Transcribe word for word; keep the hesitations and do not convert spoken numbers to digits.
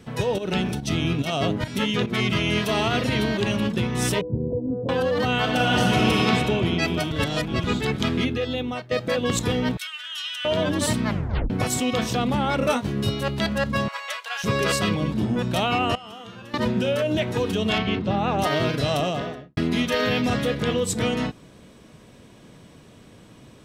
Correntinha e o Piriva, Rio Grandense, Poalares, Boinhas e dele mate pelos cantos, passo da chamarra, entra junto e sai manduca, dele acordeona e guitarra e dele mate pelos cantos.